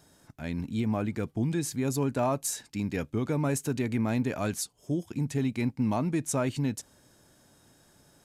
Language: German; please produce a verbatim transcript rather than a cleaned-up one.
Ein ehemaliger Bundeswehrsoldat, den der Bürgermeister der Gemeinde als hochintelligenten Mann bezeichnet,